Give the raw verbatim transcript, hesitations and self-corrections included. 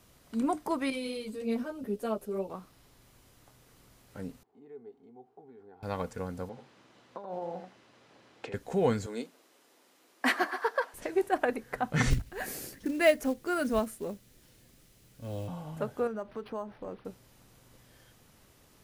이목구비 중에 한 글자가 들어가. 아니 이름에 이목구비 중에 하나가 들어간다고? 어. 개코 원숭이? 세 글자라니까. 근데 접근은 좋았어. 어... 접근은 나쁘 좋았어. 그.